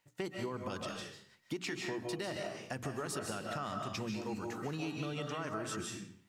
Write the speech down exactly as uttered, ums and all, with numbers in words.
fit your budget. Get your quote today at Progressive dot com to join the over twenty-eight million drivers who